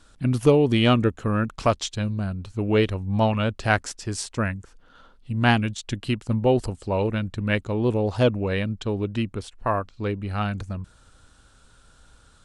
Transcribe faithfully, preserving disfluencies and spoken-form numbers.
And though the undercurrent clutched him and the weight of Mona taxed his strength, he managed to keep them both afloat and to make a little headway until the deepest part lay behind them.